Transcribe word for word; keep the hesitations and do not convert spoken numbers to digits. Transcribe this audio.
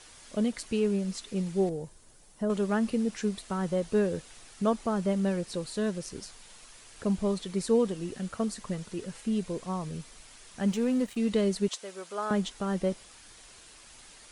unexperienced in war, held a rank in the troops by their birth, not by their merits or services, composed a disorderly and consequently a feeble army, and during the few days which they were obliged by their